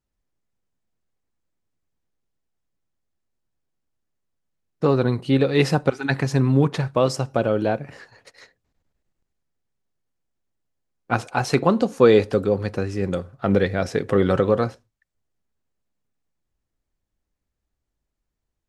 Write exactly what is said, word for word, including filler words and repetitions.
Todo tranquilo. Esas personas que hacen muchas pausas para hablar. ¿Hace hace cuánto fue esto que vos me estás diciendo, Andrés? Hace, porque lo recordás.